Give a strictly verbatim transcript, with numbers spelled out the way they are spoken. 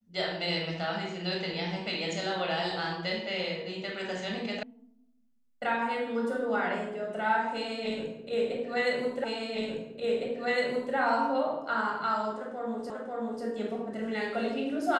Ya me, me estabas diciendo que tenías experiencia laboral antes de, de interpretación. ¿En qué tra- Trabajé en muchos lugares. Yo trabajé, eh, estuve de un, tra- eh, eh, estuve de un trabajo a, a otro por mucho, por mucho tiempo hasta terminar el colegio. Incluso